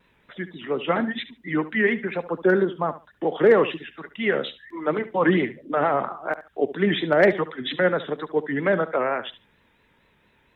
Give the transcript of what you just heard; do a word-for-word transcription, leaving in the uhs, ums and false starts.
αυτή της Λοζάνης, η οποία είχε ως αποτέλεσμα υποχρέωση της Τουρκίας να μην μπορεί να οπλίσει, να έχει οπλισμένα, στρατοκοποιημένα τα